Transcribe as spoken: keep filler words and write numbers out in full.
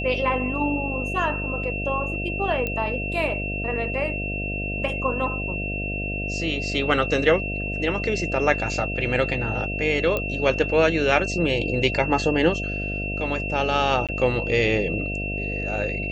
este, la luz, ¿sabes? Como que todo ese tipo de detalles que realmente desconozco. Sí, sí, bueno, tendríamos, tendríamos que visitar la casa, primero que nada, pero igual te puedo ayudar si me indicas más o menos cómo está la, cómo, eh, eh,